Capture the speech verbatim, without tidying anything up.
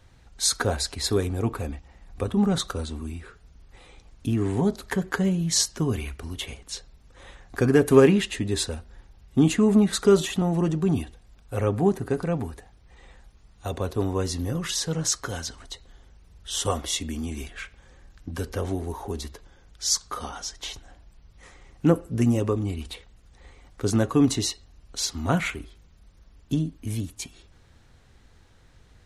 сказки своими руками, потом рассказываю их. И вот какая история получается. Когда творишь чудеса, ничего в них сказочного вроде бы нет. Работа как работа. А потом возьмешься рассказывать, сам себе не веришь. До того выходит сказочно. Ну, да не обо мне речь. Познакомьтесь с Машей и Витей.